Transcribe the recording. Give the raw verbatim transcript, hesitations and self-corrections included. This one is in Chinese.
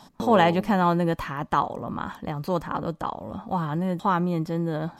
后来就看到那个塔倒了嘛，两座塔都倒了，哇，那个画面真的